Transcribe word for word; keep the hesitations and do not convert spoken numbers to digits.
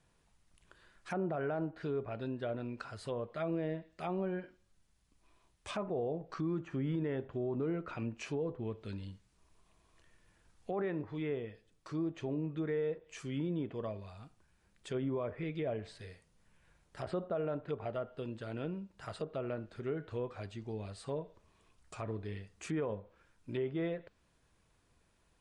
한 달란트 받은 자는 가서 땅에 땅을 파고 그 주인의 돈을 감추어 두었더니 오랜 후에 그 종들의 주인이 돌아와 저희와 회개할세 다섯 달란트 받았던 자는 다섯 달란트를 더 가지고 와서 가로되 주여 내게